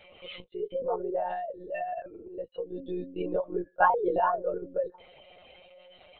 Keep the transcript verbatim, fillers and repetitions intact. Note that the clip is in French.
tu sais, dans la, la, la sorte de, d'énorme paille là dans le bol.